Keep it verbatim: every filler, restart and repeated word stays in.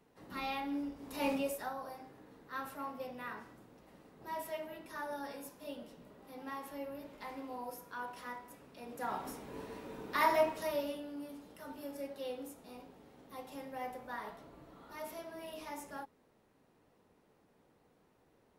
I am ten years old and I'm from Vietnam. My favorite color is pink and my favorite animals are cats and dogs. I like playing computer games and I can ride a bike. My family has got